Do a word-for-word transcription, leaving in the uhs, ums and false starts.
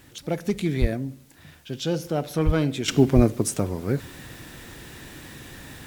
Z praktyki wiem, że często absolwenci szkół ponadpodstawowych